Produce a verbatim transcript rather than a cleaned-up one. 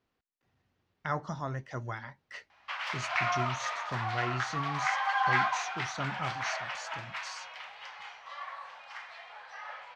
Alcoholic Awak is produced from raisins, oats or some other substance.